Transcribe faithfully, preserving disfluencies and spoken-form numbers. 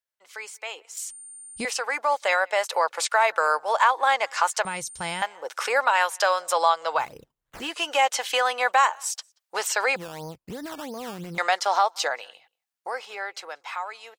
free space. Your Cerebral therapist or prescriber will outline a customized plan with clear milestones along the way. You can get to feeling your best. With Cerebral, you're not alone in your mental health journey. We're here to empower you